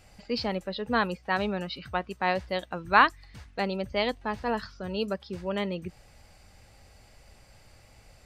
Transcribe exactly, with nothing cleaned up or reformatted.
שאני פשוט מעמיסה ממנו שכבה טיפה יותר עבה, ואני מציירת פס אלכסוני בכיוון הנגדי.